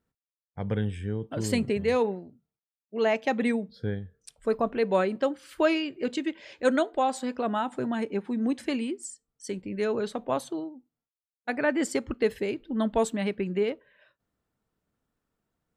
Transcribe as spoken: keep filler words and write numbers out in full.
Abrangeu tudo. Você entendeu? O leque abriu. Sim. Foi com a Playboy. Então foi, eu tive, eu não posso reclamar, foi uma, eu fui muito feliz, você entendeu? Eu só posso agradecer por ter feito, não posso me arrepender.